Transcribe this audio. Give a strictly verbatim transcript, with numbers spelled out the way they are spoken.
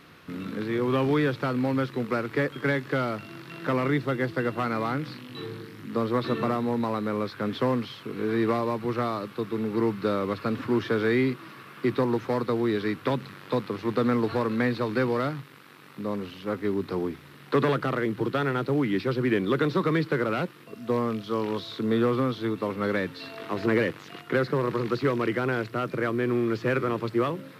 És a dir, el d'avui ha estat molt més complet. Crec que, que la rifa aquesta que fan abans doncs va separar molt malament les cançons. És a dir, va, va posar tot un grup de bastant fluixes ahir i tot lo fort avui. És a dir, tot, tot, absolutament lo fort, menys el Dèbora, doncs ha caigut avui. Tota la càrrega important ha anat avui, això és evident. La cançó que més t'ha agradat? Doncs els millors han sigut els Negrets. Els Negrets. Creus que la representació americana ha estat realment un acert en el festival?